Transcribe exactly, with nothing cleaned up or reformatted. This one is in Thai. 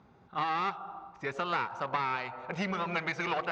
อ๋อเสียสละสบายที่มึงเอาเงินไปซื้อรถ